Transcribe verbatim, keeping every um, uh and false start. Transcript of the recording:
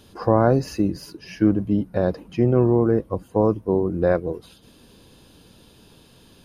Prices should be at generally affordable levels.